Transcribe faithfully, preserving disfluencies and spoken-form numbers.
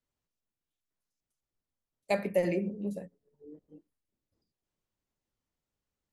Capitalismo, no sé.